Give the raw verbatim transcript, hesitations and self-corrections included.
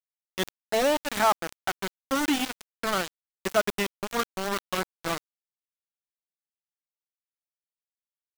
And all that happened after thirty years of time is I became more and more unjust.